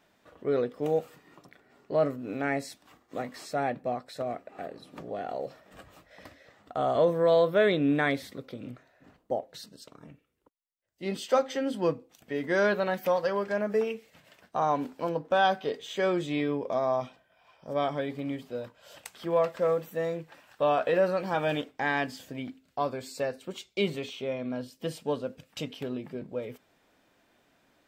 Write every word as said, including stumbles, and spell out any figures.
Really cool. A lot of nice, like, side box art as well. Uh, overall, very nice looking box design. The instructions were bigger than I thought they were going to be. Um, on the back, it shows you uh, about how you can use the Q R code thing, but it doesn't have any ads for the other sets, which is a shame, as this was a particularly good way.